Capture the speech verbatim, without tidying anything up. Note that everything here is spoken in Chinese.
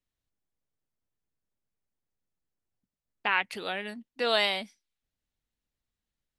打折了，对。